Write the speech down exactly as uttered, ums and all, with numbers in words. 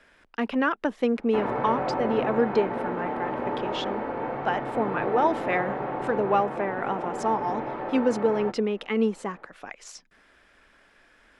I cannot bethink me of aught that he ever did for my gratification, but for my welfare, for the welfare of us all, he was willing to make any sacrifice.